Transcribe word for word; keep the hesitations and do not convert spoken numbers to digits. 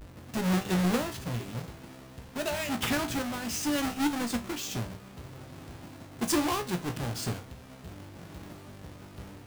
in, in love for me, whether I encounter my sin even as a Christian. It's illogical, Paul said.